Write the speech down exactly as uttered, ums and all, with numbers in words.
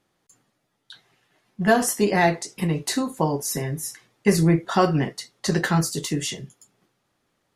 Thus the act, in a twofold sense, is repugnant to the Constitution.